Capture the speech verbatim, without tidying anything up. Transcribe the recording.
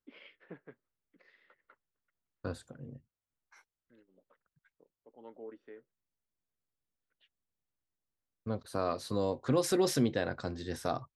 確かにね。うん、そこの合理性。なんかさ、そのクロスロスみたいな感じでさ、